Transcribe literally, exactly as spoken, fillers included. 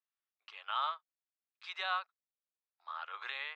घेना? कित्याक? म्हारग रे?